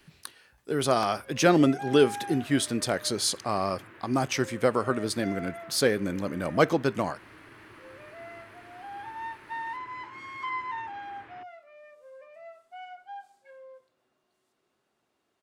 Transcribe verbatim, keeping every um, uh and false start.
There's a, a gentleman that lived in Houston, Texas. Uh, I'm not sure if you've ever heard of his name. I'm going to say it and then let me know. Michael Bednar.